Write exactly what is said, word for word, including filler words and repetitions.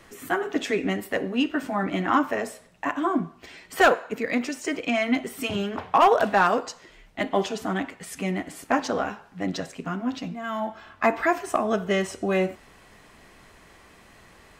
some of the treatments that we perform in office at home. So if you're interested in seeing all about an ultrasonic skin spatula, then just keep on watching. Now, I preface all of this with